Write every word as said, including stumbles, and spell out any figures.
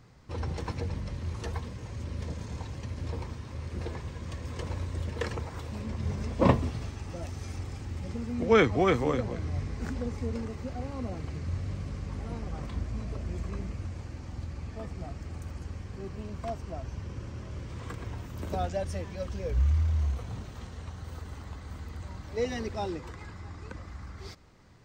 ओए ओए ओए ओए that's it, you're cleared. ले जा निकाल ले